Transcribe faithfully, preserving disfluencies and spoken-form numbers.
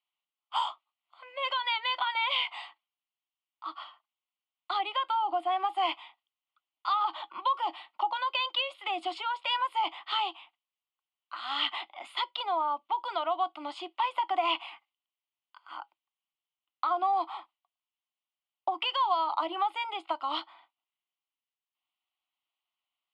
メガネメガネ。あ、ありがとうございます。あ、僕ここの研究室で助手をしています。はい。あ、さっきのは僕のロボットの失敗作で。あ、あのお怪我はありませんでしたか？